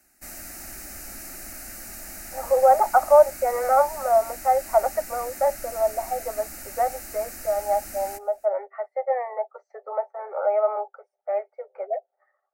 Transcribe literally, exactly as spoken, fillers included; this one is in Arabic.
هو لأ خالص، يعني أنا عمري ما ما ساعدت حضرتك ما هو مسلسل ولا حاجة، بس ده بالذات يعني عشان مثلًا حسيت إن قصته مثلًا قريبة من قصة عيلتي وكده.